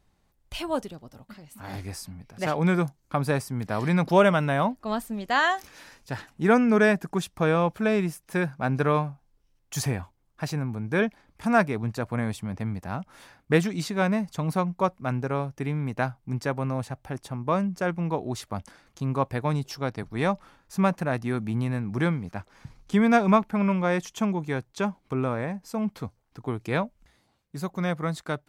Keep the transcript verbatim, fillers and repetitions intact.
태워드려 보도록 하겠습니다. 알겠습니다. 네. 자, 오늘도 감사했습니다. 우리는 구월에 만나요. 고맙습니다. 자, 이런 노래 듣고 싶어요. 플레이리스트 만들어 주세요 하시는 분들 편하게 문자 보내주시면 됩니다. 매주 이 시간에 정성껏 만들어 드립니다. 문자번호 샵 팔천 번, 짧은 거 오십 원, 긴 거 백 원이 추가되고요. 스마트 라디오 미니는 무료입니다. 김윤아 음악평론가의 추천곡이었죠. 블러의 송투 듣고 올게요. 이석훈의 브런치 카페